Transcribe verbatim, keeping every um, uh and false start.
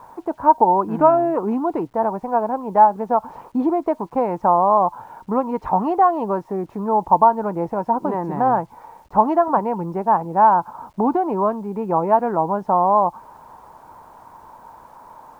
설득하고 이럴 음. 의무도 있다라고 생각을 합니다. 그래서 이십일 대 국회에서 물론 이게 정의당이 이것을 중요 법안으로 내세워서 하고 네네. 있지만 정의당만의 문제가 아니라 모든 의원들이 여야를 넘어서